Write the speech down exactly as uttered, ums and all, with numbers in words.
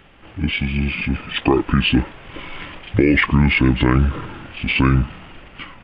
This is just a scrap piece of ball screw, same thing. It's the same